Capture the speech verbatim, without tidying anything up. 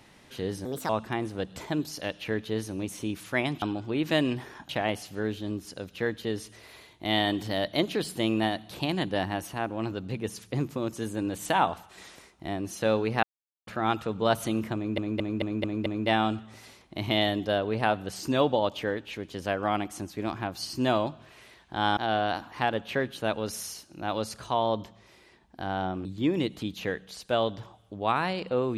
churches, and we see all kinds of attempts at churches, and we see franchise. Um, we even franchise versions of churches. And uh, interesting that Canada has had one of the biggest influences in the South. And so we have Toronto Blessing coming, coming, coming, coming, coming down. And uh, we have the Snowball Church, which is ironic since we don't have snow. Uh, uh, had a church that was that was called um, Unity Church, spelled Y O